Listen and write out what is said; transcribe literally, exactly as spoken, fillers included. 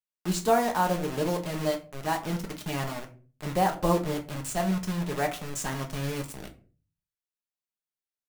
We started out of a little inlet and got into the channel, and that boat went in seventeen directions simultaneously.